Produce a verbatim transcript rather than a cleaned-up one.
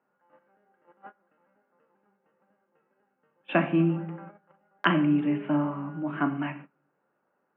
شهید علیرضا محمد